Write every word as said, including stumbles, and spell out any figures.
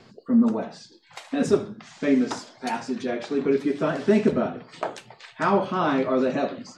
from the west. That's a famous passage, actually, but if you th think about it, how high are the heavens?